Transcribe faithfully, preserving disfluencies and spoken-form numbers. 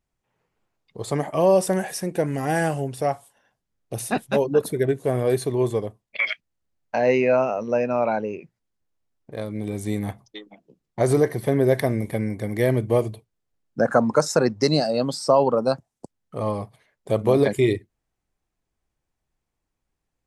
وسامح اه سامح حسين كان معاهم صح. بس فوق لطفي جليل كان رئيس الوزراء. ايوه، الله ينور عليك. يا ابن اللذينه. عايز اقول لك الفيلم ده كان كان كان جامد برضه. ده كان مكسر الدنيا ايام الثورة ده. اه. طب ما بقول كان. لك ايه،